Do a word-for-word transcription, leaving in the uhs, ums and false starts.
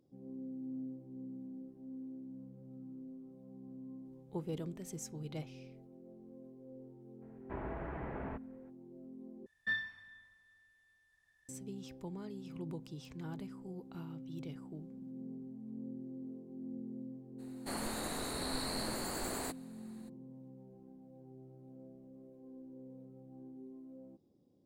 Uvědomte si svůj dech. Svých pomalých hlubokých nádechů a výdechů.